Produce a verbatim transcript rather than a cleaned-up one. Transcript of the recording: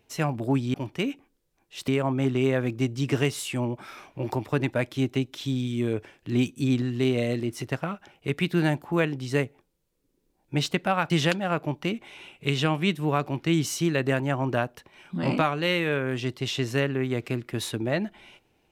C'est embrouillé, compté. J'étais emmêlé avec des digressions, on ne comprenait pas qui était qui, euh, les ils, les elles, et cetera. Et puis tout d'un coup, elle disait « Mais je t'ai pas, t'ai jamais raconté, et j'ai envie de vous raconter ici la dernière en date. Ouais. » On parlait, euh, j'étais chez elle il y a quelques semaines,